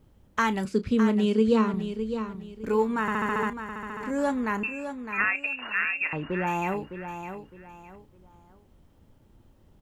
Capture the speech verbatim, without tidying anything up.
อ่านหนังสือพิมพ์วันนี้หรือยังรู้มาเรื่องนั้นเรื่องนั้นหายไปแล้ว